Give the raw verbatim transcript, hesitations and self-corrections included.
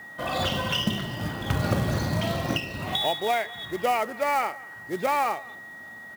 All black. Good job, good job, good job.